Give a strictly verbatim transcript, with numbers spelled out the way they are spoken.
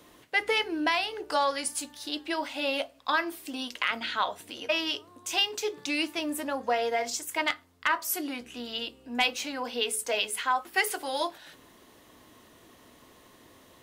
But their main goal is to keep your hair on fleek and healthy. They tend to do things in a way that is just going to absolutely make sure your hair stays healthy. First of all,